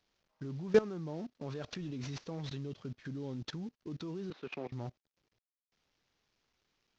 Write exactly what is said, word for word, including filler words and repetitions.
Le gouvernement, en vertu de l'existence d'une autre Pulo Hantu, autorise ce changement.